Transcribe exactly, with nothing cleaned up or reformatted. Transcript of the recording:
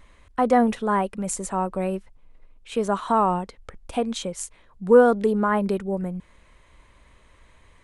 I don't like Missus Hargrave. She is a hard, pretentious, worldly-minded woman.